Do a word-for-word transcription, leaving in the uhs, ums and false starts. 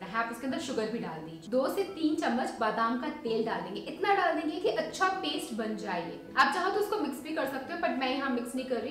आप उसके अंदर शुगर भी डाल दीजिए। दो से तीन चम्मच बादाम का तेल डाल देंगे, इतना डाल देंगे कि अच्छा पेस्ट बन जाए। आप चाहो तो उसको मिक्स भी कर सकते हो, बट मैं यहाँ मिक्स नहीं कर रही।